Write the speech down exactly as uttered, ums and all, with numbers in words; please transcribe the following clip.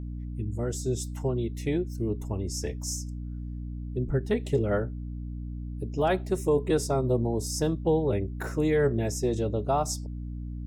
in verses twenty-two through twenty-six. In particular, I'd like to focus on the most simple and clear message of the gospel.